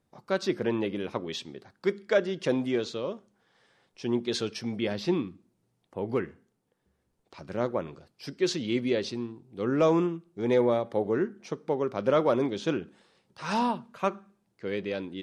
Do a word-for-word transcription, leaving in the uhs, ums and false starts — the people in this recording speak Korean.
똑같이 그런 얘기를 하고 있습니다. 끝까지 견디어서 주님께서 준비하신 복을 받으라고 하는 것, 주께서 예비하신 놀라운 은혜와 복을, 축복을 받으라고 하는 것을 다 각 교회에 대한